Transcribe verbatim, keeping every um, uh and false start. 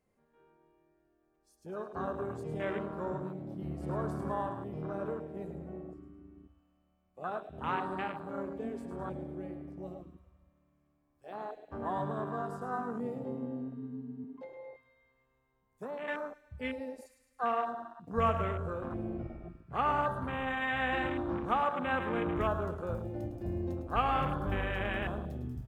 Still others carry golden keys or small pink letter pins. But I have heard there's one great club that all of us are in. There is a brotherhood of man, a benevolent brotherhood of man.